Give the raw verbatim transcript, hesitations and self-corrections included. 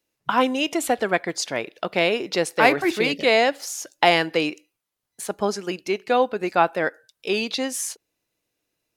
I need to set the record straight, okay? Just there I were three it. gifts, and they supposedly did go, but they got their ages